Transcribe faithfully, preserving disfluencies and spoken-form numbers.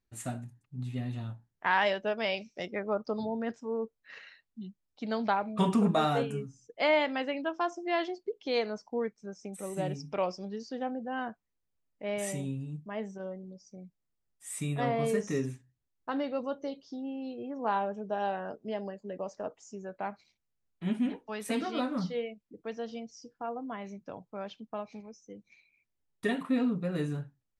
sabe? De viajar. Ah, eu também. É que agora eu tô num momento que não dá muito pra fazer Conturbado. isso. É, mas ainda faço viagens pequenas, curtas, assim, pra lugares Sim, próximos. Isso já me dá, é, sim, mais ânimo, assim. sim, não, com Mas, certeza. amigo, eu vou ter que ir lá ajudar minha mãe com o negócio que ela precisa, tá? Uhum, Depois a sem problema. gente, depois a gente se fala mais, então. Foi ótimo falar com você. Tranquilo, beleza.